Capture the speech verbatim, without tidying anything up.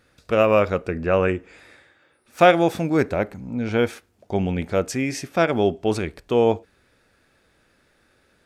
správach a tak ďalej. Firewall funguje tak, že v komunikácii si firewall pozrie, kto